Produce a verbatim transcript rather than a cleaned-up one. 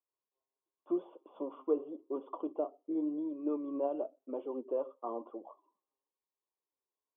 Tous sont choisis au scrutin uninominal majoritaire à un tour.